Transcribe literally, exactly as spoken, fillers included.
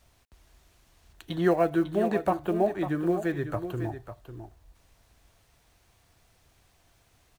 Il y aura de bons départements et de mauvais départements.